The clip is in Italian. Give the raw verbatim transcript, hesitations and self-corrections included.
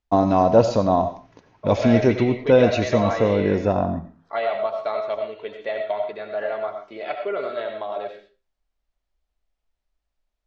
No, no, adesso no. Le ho Ok, finite quindi, quindi tutte, ci almeno sono solo gli hai, esami. hai abbastanza comunque il tempo anche di andare la mattina. E quello non è male.